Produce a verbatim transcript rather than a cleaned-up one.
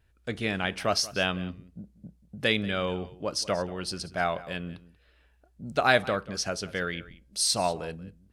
again, I trust them. They know what Star Wars is about, and The Eye of Darkness has a very solid